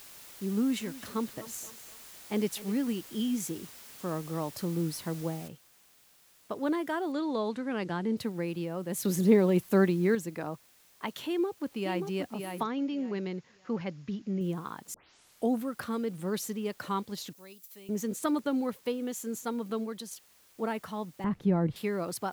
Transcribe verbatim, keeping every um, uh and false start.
You lose your compass, and it's really easy for a girl to lose her way. But when I got a little older and I got into radio, this was nearly thirty years ago, I came up with the came idea with the of idea. finding women who had beaten the odds, overcome adversity, accomplished great things, and some of them were famous and some of them were just what I call backyard heroes. But